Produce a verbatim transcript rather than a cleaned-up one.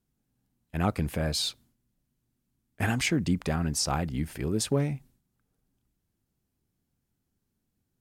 And I'll confess, and I'm sure deep down inside you feel this way,